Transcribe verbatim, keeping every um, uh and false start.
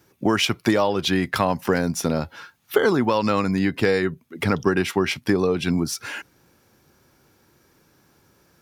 worship theology conference, and a fairly well-known in the U K kind of British worship theologian was